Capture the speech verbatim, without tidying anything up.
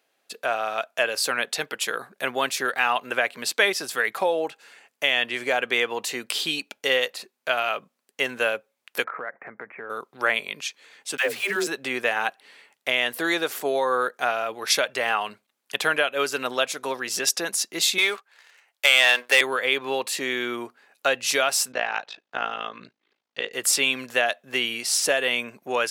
uh, at a certain temperature. And once you're out in the vacuum of space, it's very cold, and you've got to be able to keep it uh, in the, the correct temperature range. So they have heaters that do that, and three of the four uh, were shut down. It turned out it was an electrical resistance issue, and they were able to adjust that. Um, it, it seemed that the setting was